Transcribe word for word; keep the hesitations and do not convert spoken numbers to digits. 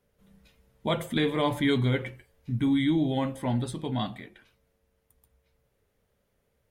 What flavor of yogurt do you want from the supermarket?